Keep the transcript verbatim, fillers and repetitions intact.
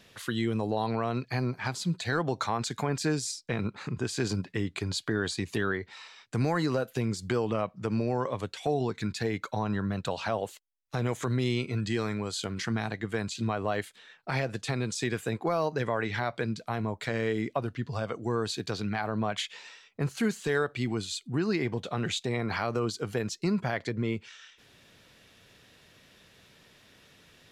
for you in the long run and have some terrible consequences. And this isn't a conspiracy theory. The more you let things build up, the more of a toll it can take on your mental health. I know for me, in dealing with some traumatic events in my life, I had the tendency to think, well, they've already happened. I'm okay. Other people have it worse. It doesn't matter much. And through therapy, was really able to understand how those events impacted me.